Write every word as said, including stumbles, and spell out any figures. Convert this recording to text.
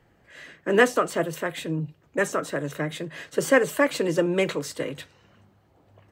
And that's not satisfaction. That's not satisfaction. So satisfaction is a mental state.